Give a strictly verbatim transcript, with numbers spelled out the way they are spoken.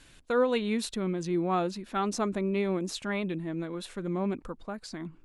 Thoroughly used to him as he was, he found something new and strained in him that was for the moment perplexing.